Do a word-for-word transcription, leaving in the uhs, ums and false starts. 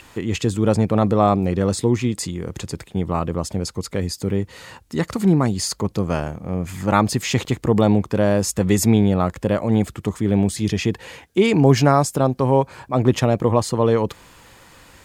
ještě zdůraznit, ona byla nejdéle sloužící předsedkyní vlády vlastně ve skotské historii. Jak to vnímají Skotové v rámci všech těch problémů, které jste vy zmínila, které oni v tuto chvíli musí řešit? I možná stran toho Angličané prohlasovali od